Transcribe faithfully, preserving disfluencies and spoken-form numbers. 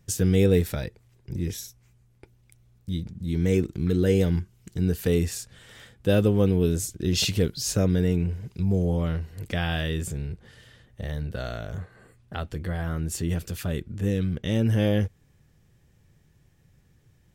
It's a melee fight. You just, you, you may melee them in the face. The other one was, she kept summoning more guys and, and, uh, out the ground. So you have to fight them and her.